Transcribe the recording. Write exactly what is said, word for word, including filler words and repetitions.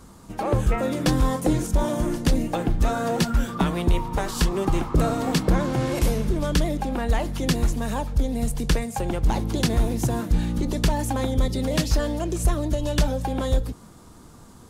Only my heart is falling. And we need passion, no they talk. You are making my likeness, my happiness depends on your badness. You dey pass my imagination, and the sound and your love in my